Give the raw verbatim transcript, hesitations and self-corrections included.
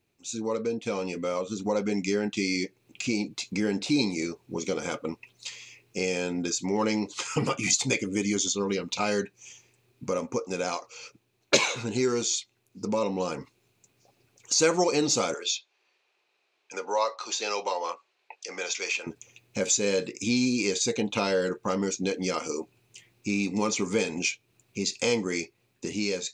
This is what I've been telling you about. This is what I've been guarantee, guaranteeing you was going to happen. And this morning, I'm not used to making videos this early. I'm tired, but I'm putting it out. And here is the bottom line. Several insiders in the Barack Hussein Obama administration have said he is sick and tired of Prime Minister Netanyahu. He wants revenge. He's angry that he has